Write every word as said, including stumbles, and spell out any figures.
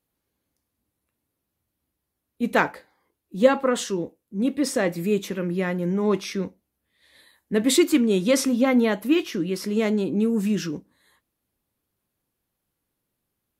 Итак, я прошу не писать вечером Яне, ночью. Напишите мне, если я не отвечу, если я не, не увижу,